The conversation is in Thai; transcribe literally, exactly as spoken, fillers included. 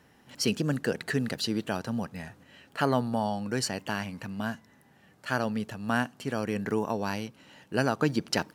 สิ่งที่มันเกิดขึ้นกับชีวิตเราทั้งหมดเนี่ยถ้าเรามองด้วยสายตาแห่งธรรมะถ้าเรามีธรรมะที่เราเรียนรู้เอาไว้แล้วเราก็หยิบจับ